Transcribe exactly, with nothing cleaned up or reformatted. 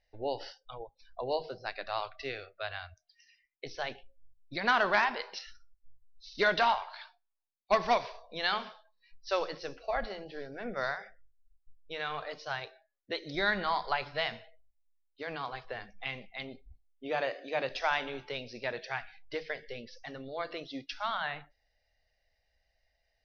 A wolf. Oh, a wolf is like a dog too, but um, it's like you're not a rabbit. You're a dog. Ruff, ruff, you know. So it's important to remember, you know, it's like that you're not like them. You're not like them, and and you gotta you gotta try new things. You gotta try different things, and the more things you try,